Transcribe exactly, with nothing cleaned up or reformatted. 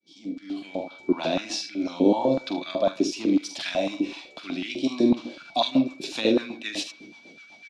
im Büro Rise Law. Du arbeitest hier mit drei Kolleginnen an Fällen des